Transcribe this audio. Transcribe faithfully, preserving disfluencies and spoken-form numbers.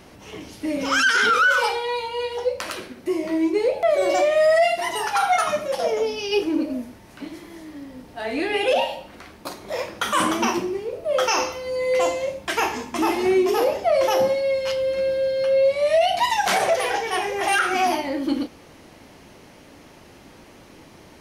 Are you ready?